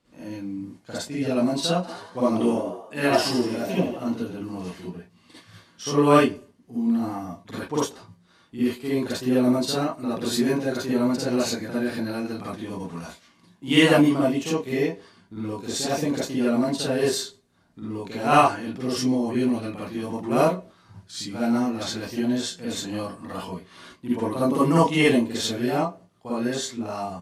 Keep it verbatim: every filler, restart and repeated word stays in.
en Castilla-La Mancha cuando era su obligación antes del uno de octubre. Solo hay una respuesta, y es que en Castilla-La Mancha, la presidenta de Castilla-La Mancha es la secretaria general del Partido Popular. Y ella misma ha dicho que lo que se hace en Castilla-La Mancha es lo que hará el próximo gobierno del Partido Popular si gana las elecciones el señor Rajoy. Y por lo tanto no quieren que se vea cuál es la